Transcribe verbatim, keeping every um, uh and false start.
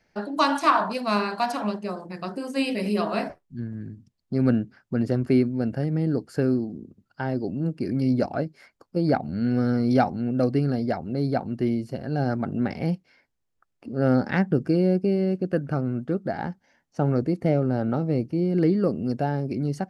Nó cũng quan trọng nhưng mà quan trọng là kiểu phải có tư duy, phải hiểu ấy. Ừ. Như mình mình xem phim mình thấy mấy luật sư ai cũng kiểu như giỏi. Có cái giọng ờ, giọng đầu tiên là giọng đi, giọng thì sẽ là mạnh mẽ, ờ, áp được cái cái cái tinh thần trước đã, xong rồi tiếp theo là nói về cái lý luận người ta kiểu như sắc